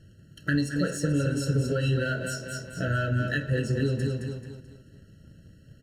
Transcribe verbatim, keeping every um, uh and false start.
And it's quite similar to the way that um, epes are wielded.